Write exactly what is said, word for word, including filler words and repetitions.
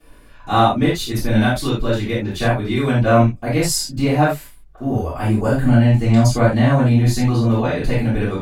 Uh, Mitch, it's been an absolute pleasure getting to chat with you. And um, I guess, do you have, ooh, are you working on anything else right now? Any new singles on the way, or taking a bit of a